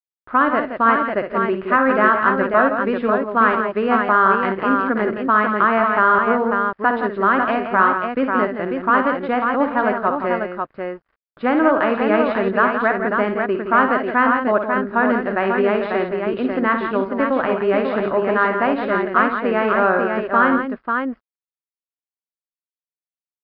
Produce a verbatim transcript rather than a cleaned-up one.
Private flights that can be carried out under both visual flight V F R and instrument flight I F R rules, such as light aircraft, business and private jets or helicopters. General aviation thus represents the private transport component of aviation. The International Civil Aviation Organization (I C A O) defines